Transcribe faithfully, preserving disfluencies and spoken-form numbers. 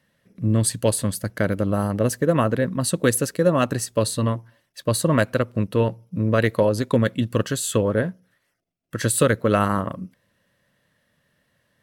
non si possono staccare dalla, dalla scheda madre, ma su questa scheda madre si possono, si possono mettere appunto varie cose come il processore. Il processore è quella